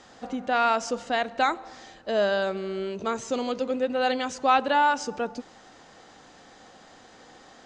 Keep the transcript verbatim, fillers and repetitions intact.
Partita sofferta, ehm, ma sono molto contenta della mia squadra, soprattutto